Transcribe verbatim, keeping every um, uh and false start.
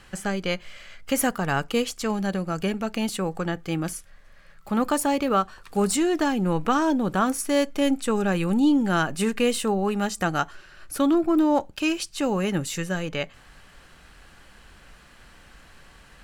火災で、今朝から警視庁などが現場検証を行っています。この火災ではごじゅう代のバーの男性店長らよにんが重軽傷を負いましたが、その後の警視庁への取材で、